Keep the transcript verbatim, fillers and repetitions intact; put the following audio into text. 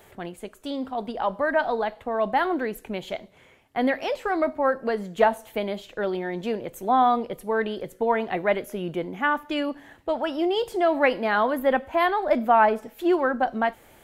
twenty sixteen, called the Alberta Electoral Boundaries Commission. And their interim report was just finished earlier in June. It's long, it's wordy, it's boring. I read it so you didn't have to. But what you need to know right now is that a panel advised fewer but much